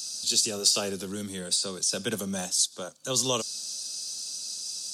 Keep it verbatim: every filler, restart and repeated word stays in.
just the other side of the room here, so it's a bit of a mess, but there was a lot of